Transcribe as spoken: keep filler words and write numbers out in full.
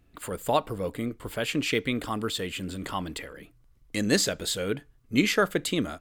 for thought-provoking, profession-shaping conversations and commentary. In this episode, Nishar Fatima